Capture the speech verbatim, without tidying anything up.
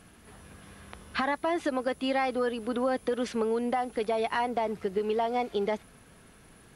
Harapan semoga Tirai dua ribu dua terus mengundang kejayaan dan kegemilangan industri